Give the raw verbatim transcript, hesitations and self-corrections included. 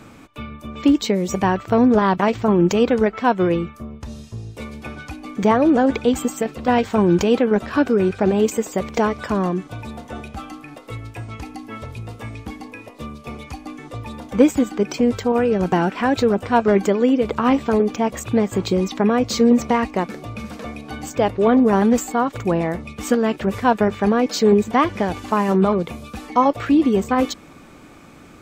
Features about PhoneLab iPhone Data Recovery. Download AceSift iPhone Data Recovery from acesift dot com. This is the tutorial about how to recover deleted iPhone text messages from iTunes Backup. Step one. Run the software. Select Recover from iTunes Backup File Mode. All previous iTunes